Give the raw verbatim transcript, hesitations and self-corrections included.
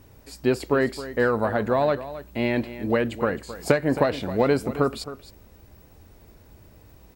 disc brakes, air over hydraulic, and wedge brakes. Second question, what is the purpose